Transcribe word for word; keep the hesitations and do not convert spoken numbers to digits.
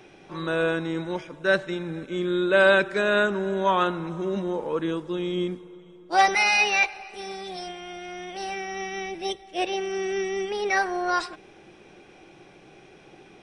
محدث إلا كانوا عنه معرضين وما يأتيهم من ذكر من الرحمن